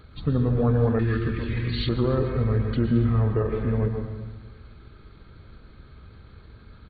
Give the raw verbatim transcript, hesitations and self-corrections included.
It's like in the morning when I wake up to eat a cigarette, and I didn't have that feeling.